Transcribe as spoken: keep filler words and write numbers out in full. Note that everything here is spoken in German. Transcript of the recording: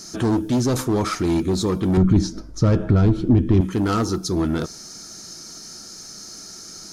Dieser Vorschläge sollte möglichst zeitgleich mit den Plenarsitzungen